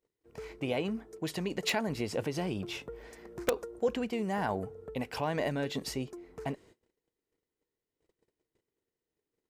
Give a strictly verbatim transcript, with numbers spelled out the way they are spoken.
The aim was to meet the challenges of his age. But what do we do now in a climate emergency